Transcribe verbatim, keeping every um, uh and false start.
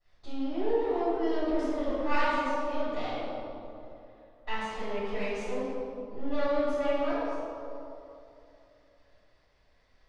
Do you know who presented the prizes field day? Asked Henry curiously. No one say most?